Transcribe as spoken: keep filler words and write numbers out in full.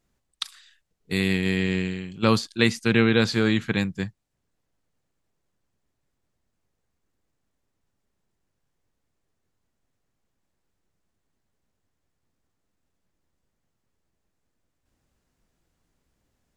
eh, la, us- la historia hubiera sido diferente.